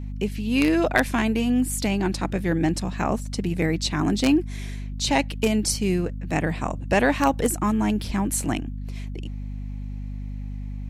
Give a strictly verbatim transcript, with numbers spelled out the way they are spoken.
If you are finding staying on top of your mental health to be very challenging, check into BetterHelp. BetterHelp is online counseling. The